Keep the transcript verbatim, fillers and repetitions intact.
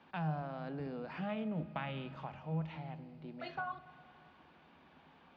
เอ่อหรือให้หนูไปขอโทษแทนดีไหมไม่ต้อง